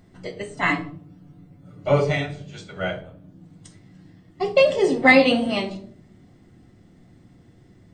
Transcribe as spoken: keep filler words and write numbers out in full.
At this time. Both hands or just the right one? I think his writing hand